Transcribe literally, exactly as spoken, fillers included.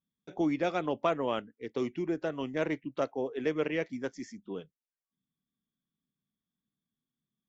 iragan opanoan eta ohituretan oinarritutako eleberriak idatzi zituen.